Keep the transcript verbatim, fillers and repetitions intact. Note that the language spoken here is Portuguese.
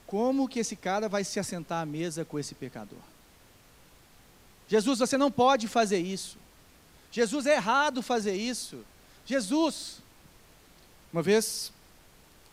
Como que esse cara vai se assentar à mesa com esse pecador? Jesus, você não pode fazer isso. Jesus, é errado fazer isso. Jesus, uma vez,